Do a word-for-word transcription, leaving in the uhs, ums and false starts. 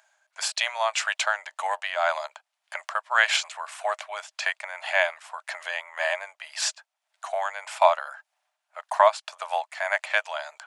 The steam launch returned to Gourbi Island, and preparations were forthwith taken in hand for conveying man and beast, corn and fodder, across to the volcanic headland